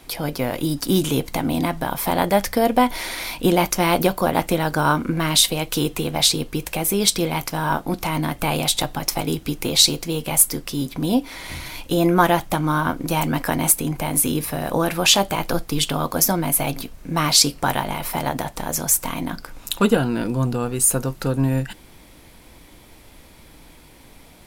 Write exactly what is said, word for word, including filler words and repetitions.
Úgyhogy így, így léptem én ebbe a feladatkörbe, illetve gyakorlatilag a másfél-két éves építkezést, illetve a, utána a teljes csapat felépítését végeztük így mi. Én maradtam a gyermekanesztintenzív orvosa, tehát ott is dolgozom, ez egy másik paralel feladata az osztálynak. Hogyan gondol vissza, doktornő,